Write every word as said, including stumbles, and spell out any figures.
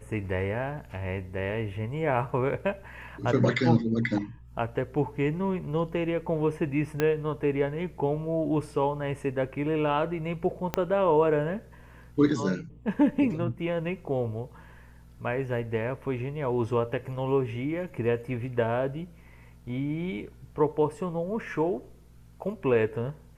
Essa ideia é ideia genial. Foi Até bacana, por, foi bacana. até porque não, não teria, como você disse, né? Não teria nem como o sol nascer daquele lado e nem por conta da hora, né? Pois Não, é. não tinha nem como. Mas a ideia foi genial. Usou a tecnologia, criatividade e proporcionou um show completo, né?